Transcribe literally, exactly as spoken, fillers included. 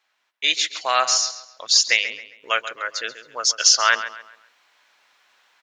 Each class of steam locomotive was assigned